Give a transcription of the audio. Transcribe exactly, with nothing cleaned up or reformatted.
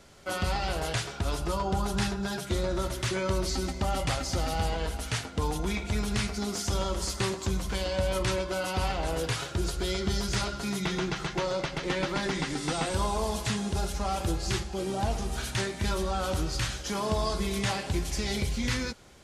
No one in the ghetto, girls is by my side, but we can lead to subs, go to paradise. This baby's up to you, whatever you like. Oh, to the tropics, Hippolytus and Calatus, Shorty, I can take you.